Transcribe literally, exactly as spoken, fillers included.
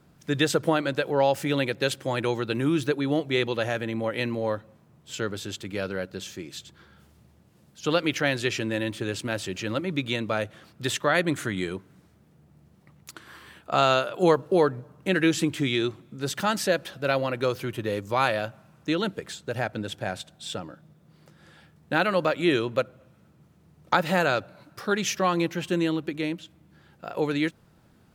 the disappointment that we're all feeling at this point over the news that we won't be able to have any more in-more services together at this feast. So let me transition then into this message, and let me begin by describing for you uh, or, or introducing to you this concept that I want to go through today via the Olympics that happened this past summer. Now, I don't know about you, but I've had a pretty strong interest in the Olympic Games uh, over the years.